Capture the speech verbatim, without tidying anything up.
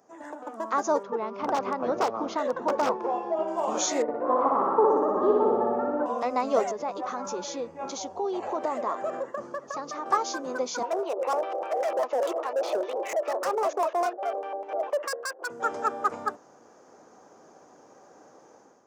阿奏突然看到他牛仔裤上的破洞，于是帮他把裤子补衣服，而男友则在一旁解释这是故意破洞的。相差八十年的神恩眼中，拿着一旁的雪莉跟阿诺说说。